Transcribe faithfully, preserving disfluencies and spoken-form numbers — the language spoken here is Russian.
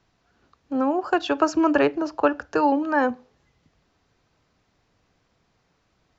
ну хочу посмотреть насколько ты умная